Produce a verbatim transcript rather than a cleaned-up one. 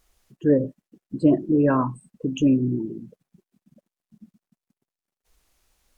drift gently off to dreamland.